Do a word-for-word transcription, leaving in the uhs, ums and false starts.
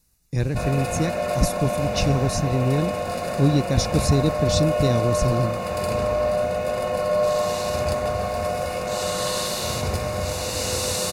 Erreferentziak askoz gutxiago zirenean, horiek askoz ere presenteago zeuden.